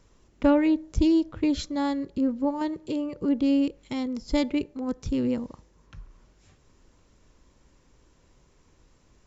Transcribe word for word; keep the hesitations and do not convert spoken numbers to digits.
Dorothy Krishnan, Yvonne Ng Uhde and Cedric Monteiro.